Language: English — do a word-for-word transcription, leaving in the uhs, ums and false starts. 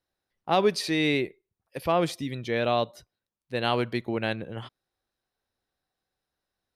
I would say if I was Steven Gerrard, then I would be going in and